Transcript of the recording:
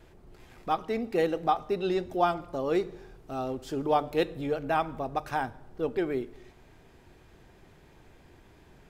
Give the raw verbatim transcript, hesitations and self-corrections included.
Bản tin kể là bản tin liên quan tới uh, sự đoàn kết giữa Nam và Bắc Hàn. Thưa quý vị,